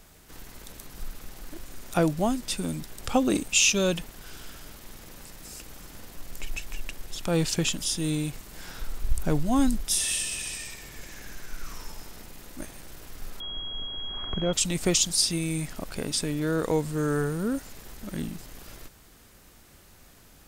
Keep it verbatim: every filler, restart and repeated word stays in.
I want to, probably should, spy efficiency, I want, production efficiency, okay, so you're over, are you,